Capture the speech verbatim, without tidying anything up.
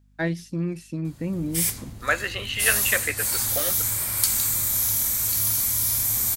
Ai, sim, sim, tem isso. Mas a gente já não tinha feito essas contas.